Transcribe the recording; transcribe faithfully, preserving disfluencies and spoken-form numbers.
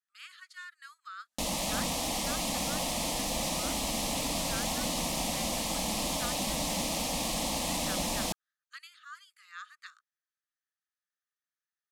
બે હજાર નવમાં અને હારી ગયા હતા.